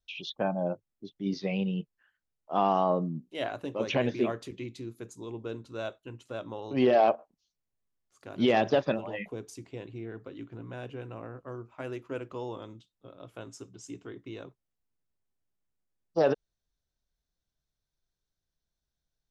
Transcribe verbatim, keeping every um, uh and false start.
just kind of just be zany. Um, yeah, I think I'm like trying maybe to think... R two D two fits a little bit into that into that mold. Yeah, it's got yeah, definitely quips you can't hear, but you can imagine are are highly critical and uh, offensive to C three P O. Yeah.